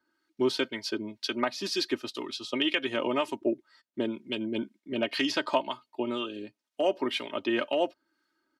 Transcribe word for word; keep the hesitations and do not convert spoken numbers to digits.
modsætning til den, til den marxistiske forståelse, som ikke er det her underforbrug, men, men, men, men at kriser kommer grundet øh, overproduktion, og det er over,